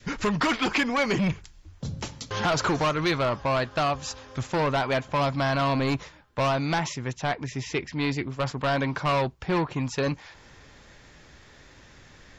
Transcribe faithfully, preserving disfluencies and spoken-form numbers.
from good-looking women. That was Caught by the River by Doves. Before that we had Five Man Army by Massive Attack. This is Six Music with Russell Brand and Carl Pilkington.